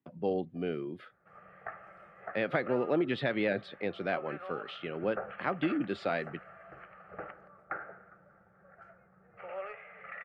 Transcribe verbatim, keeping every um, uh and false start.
bold move. In fact, well, let me just have you answer that one first. You know, what? How do you decide?